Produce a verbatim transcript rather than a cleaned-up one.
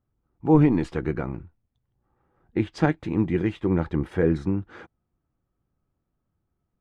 »Wohin ist er gegangen?« Ich zeigte ihm die Richtung nach dem Felsen,